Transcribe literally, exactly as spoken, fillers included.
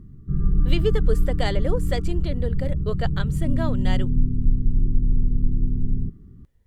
వివిధ పుస్తకాలలో సచిన్ టెండూల్కర్ ఒక అంశంగా ఉన్నారు.